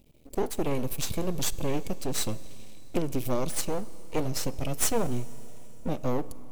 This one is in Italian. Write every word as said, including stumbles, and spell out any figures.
culturele verschillen bespreken tussen il divorzio e la separazione, maar ook